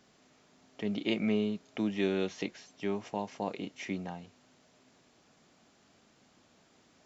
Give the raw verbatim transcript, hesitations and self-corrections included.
twenty eight May two zero zero six zero four four eight three nine